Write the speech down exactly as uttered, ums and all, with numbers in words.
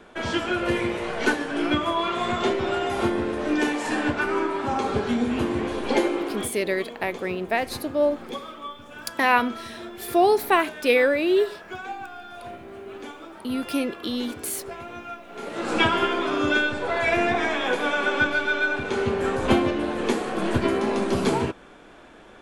Considered a green vegetable. Um, full fat dairy, you can eat